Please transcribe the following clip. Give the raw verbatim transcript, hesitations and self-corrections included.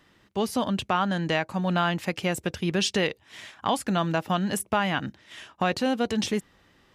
Busse und Bahnen der kommunalen Verkehrsbetriebe still. Ausgenommen davon ist Bayern. Heute wird in Schleswig